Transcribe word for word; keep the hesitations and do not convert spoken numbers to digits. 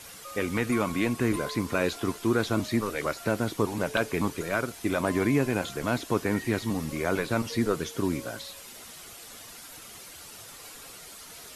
El medio ambiente y las infraestructuras han sido devastadas por un ataque nuclear, y la mayoría de las demás potencias mundiales han sido destruidas.